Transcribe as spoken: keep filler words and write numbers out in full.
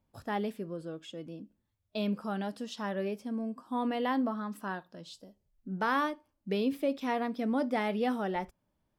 مختلفی بزرگ شدیم. امکانات و شرایطمون کاملا با هم فرق داشته. بعد به این فکر کردم که ما در یه حالت